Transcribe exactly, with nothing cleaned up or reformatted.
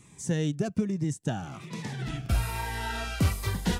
C'est d'appeler des stars.